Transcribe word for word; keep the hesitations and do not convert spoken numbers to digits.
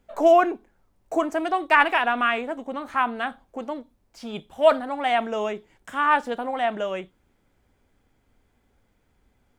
คุณคุณฉันไม่ต้องการหน้ากากอนามัยถ้าคุณต้องทำนะคุณต้องฉีดพ่นทั้งโรงแรมเลยฆ่าเชื้อทั้งโรงแรมเลย